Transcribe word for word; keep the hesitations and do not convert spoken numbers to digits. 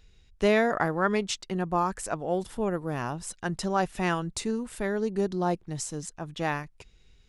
There I rummaged in a box of old photographs until I found two fairly good likenesses of Jack.